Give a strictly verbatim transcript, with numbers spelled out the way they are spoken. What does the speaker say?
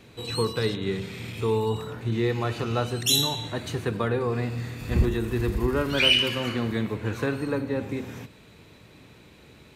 छोटा ही है। तो ये माशाल्लाह से तीनों अच्छे से बड़े हो रहे हैं। इनको जल्दी से ब्रूडर में रख देता हूँ क्योंकि इनको फिर सर्दी लग जाती है।